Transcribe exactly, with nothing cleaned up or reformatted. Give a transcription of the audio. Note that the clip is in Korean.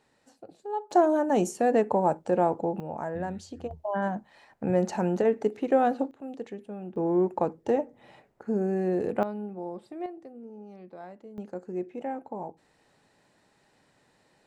수 수납장 하나 있어야 될 것 같더라고. 뭐 알람 음. 시계나 아니면 잠잘 때 필요한 소품들을 좀 놓을 것들 그런 뭐 수면 등을 놔야 되니까 그게 필요할 것 같